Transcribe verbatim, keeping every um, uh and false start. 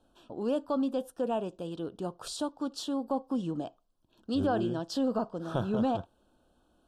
植え込みで作られている緑色中国夢。緑の中国の夢。